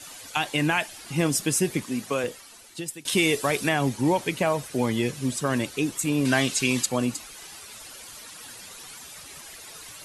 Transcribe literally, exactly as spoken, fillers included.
I, and not him specifically, but just a kid right now who grew up in California, who's turning eighteen, nineteen, twenty.